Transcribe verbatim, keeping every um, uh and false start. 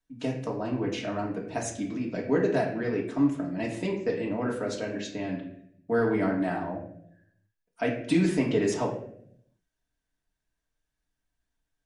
get the language around the pesky bleed. Like, where did that really come from? And I think that in order for us to understand where we are now, I do think it is helpful